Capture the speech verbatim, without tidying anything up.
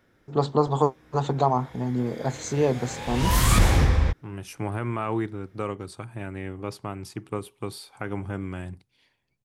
بلس بلس باخدها في الجامعة يعني أساسيات بس، فاهمني؟ مش مهمة أوي للدرجة، صح؟ يعني بسمع إن سي بلس بلس حاجة مهمة يعني.